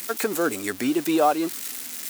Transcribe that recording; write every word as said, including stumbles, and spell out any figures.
Start converting your B two B audience